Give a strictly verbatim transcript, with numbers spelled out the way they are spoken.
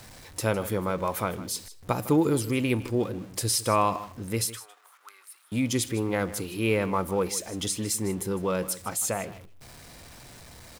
turn off your mobile phones. But I thought it was really important to start this talk with you just being able to hear my voice and just listening to the words I say.